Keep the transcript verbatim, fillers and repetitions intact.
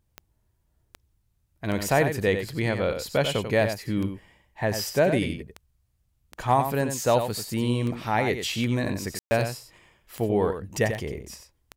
And I'm excited today because we have a special guest who has studied confidence, self-esteem, high achievement, and success for decades.